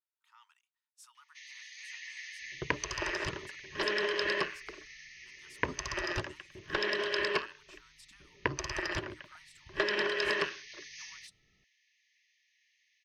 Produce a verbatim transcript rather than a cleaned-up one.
comedy, celebrity interviews, or news. And guess what? Now you can auto insurance too. Your price to